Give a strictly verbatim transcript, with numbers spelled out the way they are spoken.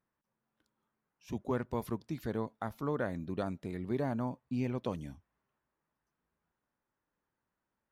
Su cuerpo fructífero aflora en durante el verano y el otoño.